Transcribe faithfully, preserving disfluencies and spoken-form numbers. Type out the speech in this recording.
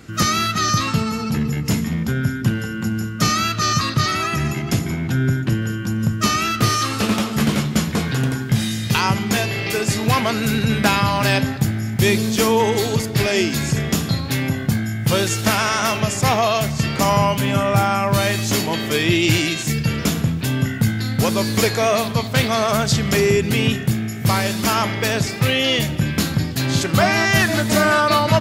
I met this woman down at Big Joe's place. First time I saw her, she called me a lie right to my face. With a flick of a finger, she made me fight my best friend. She made me turn on my